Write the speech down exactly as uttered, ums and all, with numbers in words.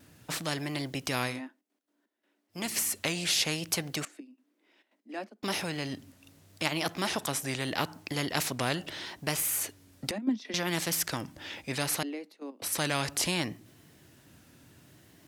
أفضل من البداية. نفس أي شيء تبدو فيه، لا تطمحوا لل يعني اطمحوا قصدي للأ... للأفضل، بس دائما شجعوا نفسكم. إذا صليتوا صلاتين